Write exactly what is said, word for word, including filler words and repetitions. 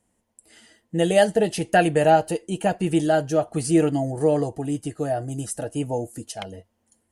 Nelle altre città liberate i capi villaggio acquisirono un ruolo politico e amministrativo ufficiale.